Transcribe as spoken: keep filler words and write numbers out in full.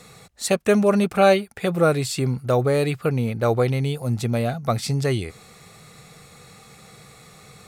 सेप्टेम्बरनिफ्राय फेब्रुआरिसिम दावबायारिफोरनि दावबायनायनि अनजिमाया बांसिन जायो।